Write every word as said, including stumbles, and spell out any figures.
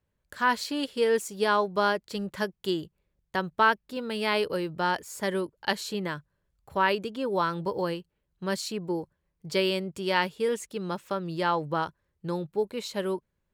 ꯈꯥꯁꯤ ꯍꯤꯜꯁ ꯌꯥꯎꯕ ꯆꯤꯡꯊꯛꯀꯤ ꯇꯝꯄꯥꯛꯀꯤ ꯃꯌꯥꯏ ꯑꯣꯏꯕ ꯁꯔꯨꯛ ꯑꯁꯤꯅ ꯈ꯭ꯋꯥꯏꯗꯒꯤ ꯋꯥꯡꯕ ꯑꯣꯏ, ꯃꯁꯤꯕꯨ ꯖꯥꯌꯦꯟꯇꯤꯌꯥ ꯍꯤꯜꯁꯀꯤ ꯃꯐꯝ ꯌꯥꯎꯕ ꯅꯣꯡꯄꯣꯛꯀꯤ ꯁꯔꯨꯛ